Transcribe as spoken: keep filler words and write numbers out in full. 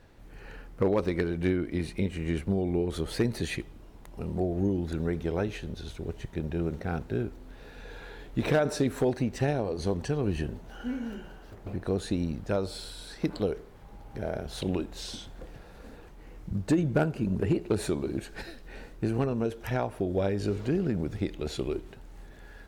But what they're going to do is introduce more laws of censorship and more rules and regulations as to what you can do and can't do. You can't see Fawlty Towers on television because he does Hitler uh, salutes. Debunking the Hitler salute is one of the most powerful ways of dealing with the Hitler salute.